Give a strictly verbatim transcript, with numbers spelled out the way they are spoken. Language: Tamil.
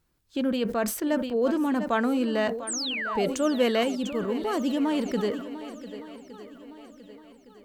என்னுடைய பர்ஸ்ல போதுமான பணம் இல்ல. பெட்ரோல் விலை இப்போ ரொம்ப அதிகமா இருக்குது.